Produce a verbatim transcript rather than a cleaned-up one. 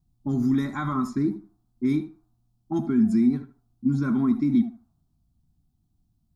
on voulait avancer et, on peut le dire, nous avons été les